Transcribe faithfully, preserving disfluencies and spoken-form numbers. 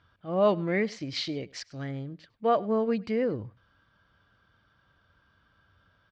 Oh, mercy, she exclaimed. What will we do?